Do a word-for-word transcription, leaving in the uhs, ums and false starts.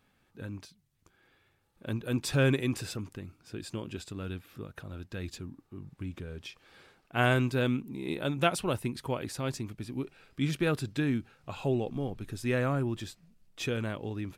and and and turn it into something. So it's not just a load of like, kind of a data regurg. And um, and that's what I think is quite exciting for business. But you just be able to do a whole lot more because the A I will just churn out all the